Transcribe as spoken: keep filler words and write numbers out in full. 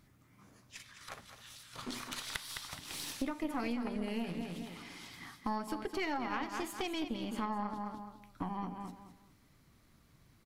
이렇게 저희는 어, 소프트웨어와 시스템에 대해서 어,